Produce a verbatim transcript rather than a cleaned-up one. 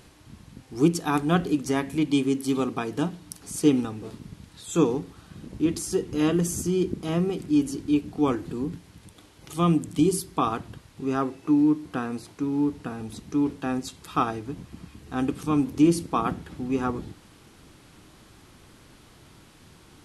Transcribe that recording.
which are not exactly divisible by the same number. So its L C M is equal to, from this part we have two times two times two times five, and from this part we have